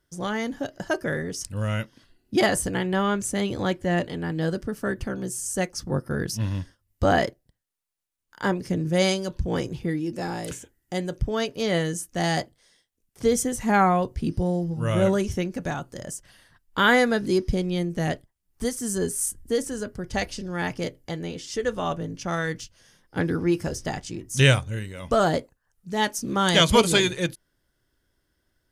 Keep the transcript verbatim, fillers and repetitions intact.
lion ho- hookers. Right. Yes, and I know I'm saying it like that, and I know the preferred term is sex workers, mm-hmm. but I'm conveying a point here, you guys. And the point is that this is how people right. really think about this. I am of the opinion that this is a, this is a protection racket, and they should have all been charged under RICO statutes. Yeah, there you go. But that's my yeah, I was opinion. About to say it's